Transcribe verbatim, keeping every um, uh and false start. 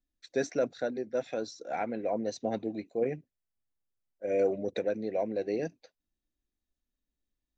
في تسلا مخلي الدفع س- عامل عملة اسمها دوجي كوين، آه، ومتبني العملة ديت.